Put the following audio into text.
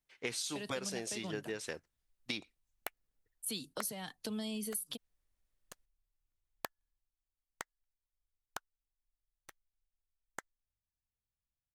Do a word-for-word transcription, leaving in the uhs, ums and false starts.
Es Pero súper tengo una sencillo de pregunta. hacer. Di, Sí, o sea, tú me dices que